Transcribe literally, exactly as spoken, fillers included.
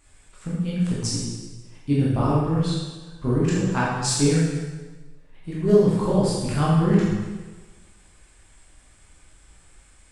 From infancy, in a barbarous, brutal atmosphere, it will of course become brutal.